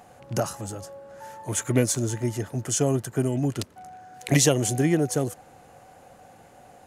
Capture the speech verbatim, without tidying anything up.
dag was dat. Om zulke mensen eens een keertje om persoonlijk te kunnen ontmoeten. Die zaten met z'n drieën in hetzelfde.